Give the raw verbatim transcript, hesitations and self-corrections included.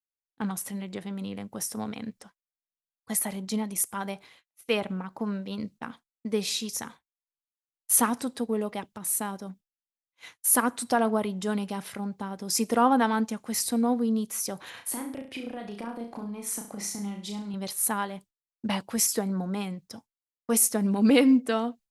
la nostra energia femminile in questo momento. Questa regina di spade ferma, convinta, decisa. Sa tutto quello che ha passato, sa tutta la guarigione che ha affrontato, si trova davanti a questo nuovo inizio, sempre più radicata e connessa a questa energia universale. Beh, questo è il momento. Questo è il momento